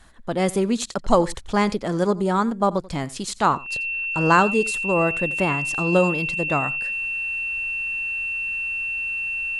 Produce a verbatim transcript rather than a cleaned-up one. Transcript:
but as they reached a post planted a little beyond the bubble tents, he stopped, allowed the explorer to advance alone into the dark.